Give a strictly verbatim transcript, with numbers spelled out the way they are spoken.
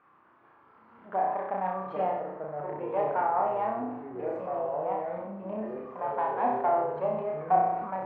nggak terkena hujan. Berbeda kalau yang di sini ya, ini kena panas, kalau hujan dia kalau masih